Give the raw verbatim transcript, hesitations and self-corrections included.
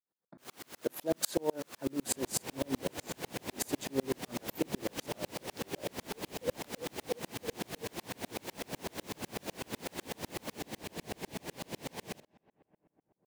The flexor hallucis longus is situated on the fibular side of the leg.